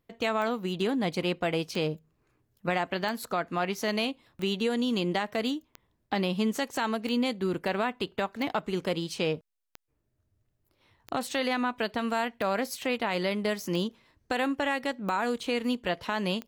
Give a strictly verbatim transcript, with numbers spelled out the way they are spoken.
હત્યાવાળો video નજરે પડે છે. વડાપ્રધાન સ્કોટ મોરિસને વિડીયોની નિંદા કરી અને હિંસક સામગ્રીને દૂર કરવા ટિકટોકને અપીલ કરી છે. ઓસ્ટ્રેલિયામાં પ્રથમવાર ટોરસ સ્ટ્રેટ આઇલેન્ડર્સની પરંપરાગત બાળ ઉછેરની પ્રથાને